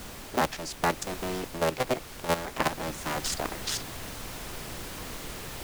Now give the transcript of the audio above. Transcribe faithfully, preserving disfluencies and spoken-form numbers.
retrospectively rated it four out of five stars.